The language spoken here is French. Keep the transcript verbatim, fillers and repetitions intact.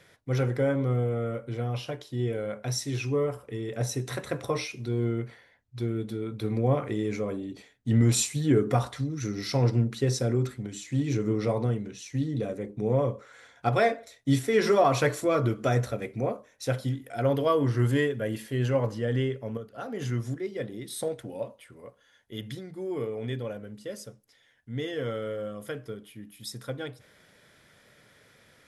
Moi, j'avais quand même, euh, j'ai un chat qui est euh, assez joueur et assez très très proche de, de, de, de moi. Et genre, il, il me suit euh, partout. Je, je change d'une pièce à l'autre, il me suit. Je vais au jardin, il me suit. Il est avec moi. Après, il fait genre à chaque fois de pas être avec moi. C'est-à-dire qu'à l'endroit où je vais, bah, il fait genre d'y aller en mode ah, mais je voulais y aller sans toi, tu vois. Et bingo, euh, on est dans la même pièce. Mais euh, en fait, tu, tu sais très bien